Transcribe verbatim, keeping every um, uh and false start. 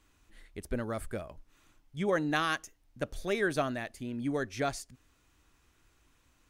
It's been a rough go. You are not the players on that team. You are just